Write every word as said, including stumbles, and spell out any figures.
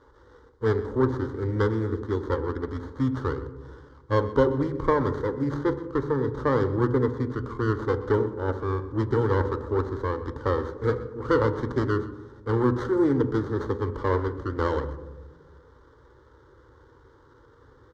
and courses in many of the fields that we're going to be featuring. Um, but we promise at least fifty percent of the time we're going to feature careers that don't offer, we don't offer courses on, because we're educators and we're truly in the business of empowerment through knowledge.